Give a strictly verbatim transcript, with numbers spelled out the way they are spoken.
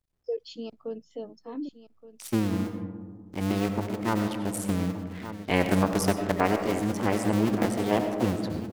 eu tinha condição, sabe? Sim, é meio complicado, tipo assim, é, pra uma pessoa que trabalha trezentos reais na minha casa já é muito.